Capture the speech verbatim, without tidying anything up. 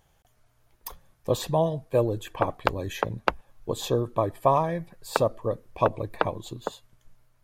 The small village population was served by five separate public houses.